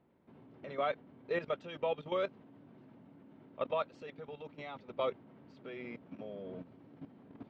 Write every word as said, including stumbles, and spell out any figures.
Anyway, there's my two bobs worth. I'd like to see people looking after the boat speed more.